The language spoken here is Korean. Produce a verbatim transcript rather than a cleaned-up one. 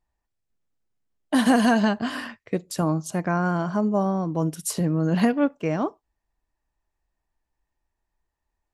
그쵸. 제가 한번 먼저 질문을 해 볼게요.